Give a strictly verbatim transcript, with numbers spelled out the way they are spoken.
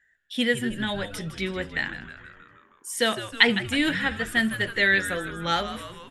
he doesn't know what to do with them. So, I do have the sense that there is a love